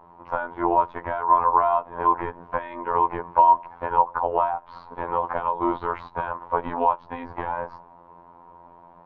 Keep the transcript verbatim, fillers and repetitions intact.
Sometimes you watch a guy run a route and he'll get banged or he'll get bumped and he'll collapse and they'll kind of lose their stem. But you watch these guys,